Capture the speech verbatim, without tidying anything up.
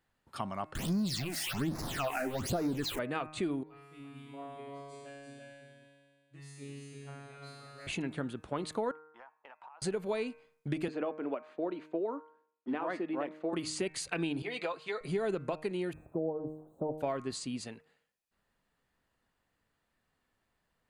coming up. Easy street. Now, I will tell you this right now, too. In terms of points scored, yeah, in a positive way, because it opened, what, forty-four? Now right, sitting right. at forty-six. I mean, here you go. Here, here are the Buccaneers' scores so far this season.